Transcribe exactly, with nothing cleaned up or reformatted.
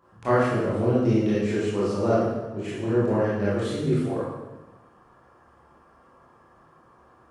Parchment of one of the indentures was eleven, which Winterbourne had never seen before.